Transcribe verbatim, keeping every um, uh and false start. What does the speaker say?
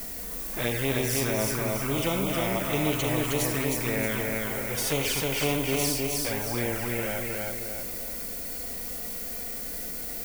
Uh, here is uh, conclusion. Uh, energy harvesting uh, research trends uh, where, where uh,